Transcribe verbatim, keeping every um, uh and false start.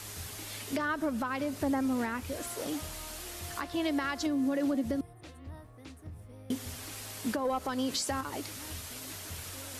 God provided for them miraculously. I can't imagine what it would have been like to go up on each side.